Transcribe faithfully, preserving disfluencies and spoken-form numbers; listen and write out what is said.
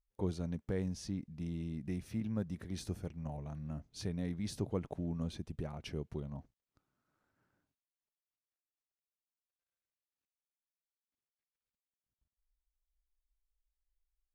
cosa ne pensi di- dei film di Christopher Nolan, se ne hai visto qualcuno, se ti piace oppure no.